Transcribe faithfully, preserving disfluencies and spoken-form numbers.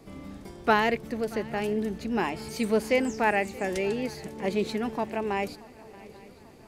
Pare que você está indo demais. Se você não parar de fazer isso, a gente não compra mais.